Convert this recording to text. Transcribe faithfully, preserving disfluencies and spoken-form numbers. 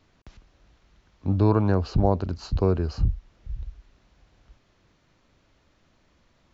дурнев смотрит сторис